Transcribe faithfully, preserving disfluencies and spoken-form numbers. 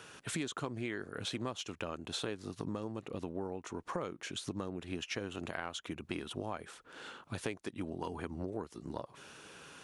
If he has come here, as he must have done, to say that the moment of the world's reproach is the moment he has chosen to ask you to be his wife, I think that you will owe him more than love.